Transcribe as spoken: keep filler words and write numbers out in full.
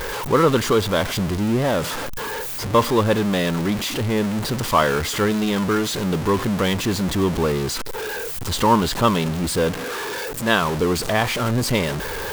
What other choice of action did he have? The buffalo-headed man reached a hand into the fire, stirring the embers and the broken branches into a blaze. "The storm is coming," he said. Now there was ash on his hand.